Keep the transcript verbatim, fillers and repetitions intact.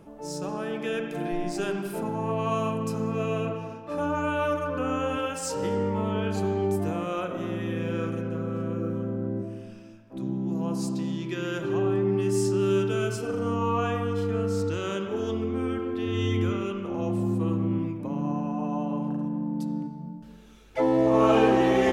Sei gepriesen, Vater, Herr des Himmels und der Erde. Du hast die Geheimnisse des Reiches den Unmündigen offenbart. Halleluja,